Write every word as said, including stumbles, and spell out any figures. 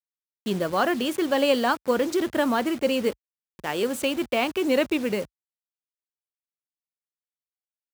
இந்த வாரம் டீசல் விலையெல்லாம் குறைஞ்சிருக்கிற மாதிரி தெரியுது. தயவு செய்து டேங்கை நிரப்பி விடு.